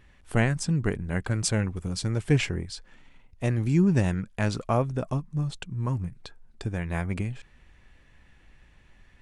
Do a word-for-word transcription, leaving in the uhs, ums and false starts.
France and Britain are concerned with us in the fisheries, and view them as of the utmost moment to their navigation.